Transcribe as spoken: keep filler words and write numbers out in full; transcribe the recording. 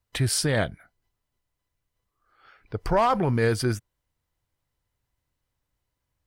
to sin. The problem is, is